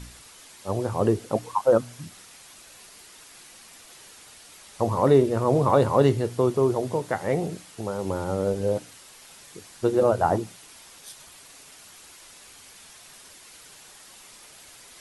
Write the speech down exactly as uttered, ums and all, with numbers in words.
Ông cứ hỏi đi, ông hỏi không? Không hỏi đi, không muốn hỏi thì hỏi đi, tôi tôi không có cản mà mà tôi cho là đại.